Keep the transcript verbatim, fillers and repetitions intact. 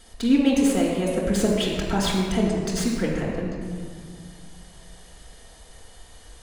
Do you mean to say he has the presumption to pass from attendant to superintendent?